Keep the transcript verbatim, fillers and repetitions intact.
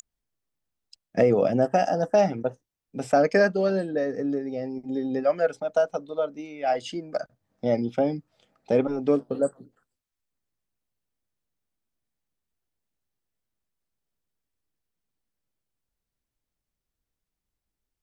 ايوه انا فا... انا فاهم، بس بس على كده الدول اللي, اللي يعني اللي العمله الرسميه بتاعتها الدولار دي عايشين بقى، يعني فاهم؟ تقريبا الدول كلها بت-